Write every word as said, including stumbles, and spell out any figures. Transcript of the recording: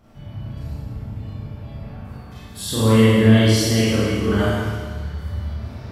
So ayan guys, naikabit ko na.